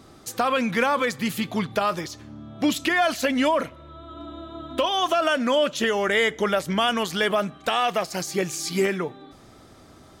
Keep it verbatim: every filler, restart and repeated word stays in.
Estaba en graves dificultades. Busqué al Señor. Toda la noche oré con las manos levantadas hacia el cielo.